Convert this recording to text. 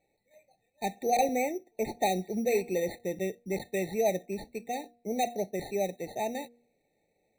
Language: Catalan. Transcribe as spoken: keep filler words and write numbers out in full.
Actualment és tant un vehicle d'expressió artística, una professió artesana